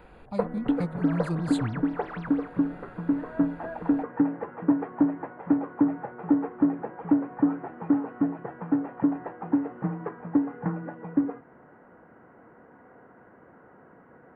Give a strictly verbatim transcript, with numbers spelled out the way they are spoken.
I won't have you as a listener.